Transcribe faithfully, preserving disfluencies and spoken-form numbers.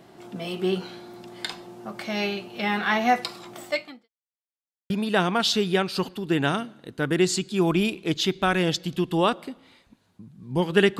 Maybe. Okay, and I have thickened... bi mila hamaseian sortu dena, eta bereziki hori Etxepare Institutoak Bordeleko